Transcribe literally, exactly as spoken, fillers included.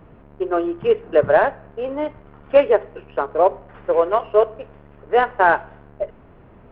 κοινωνικής πλευράς είναι και για αυτούς τους ανθρώπους το γεγονός ότι δεν θα